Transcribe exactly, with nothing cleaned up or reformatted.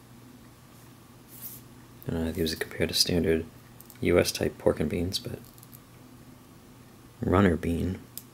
I don't know how these would compare to standard U S type pork and beans, but runner bean.